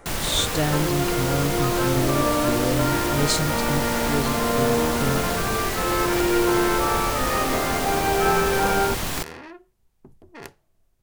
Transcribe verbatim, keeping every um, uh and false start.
Standing alone in the middle of the room, listened to